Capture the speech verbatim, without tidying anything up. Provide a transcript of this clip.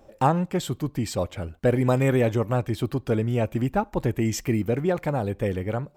anche su tutti i social. Per rimanere aggiornati su tutte le mie attività potete iscrivervi al canale Telegram